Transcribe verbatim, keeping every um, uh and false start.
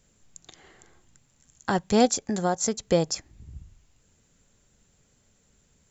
опять двадцать пять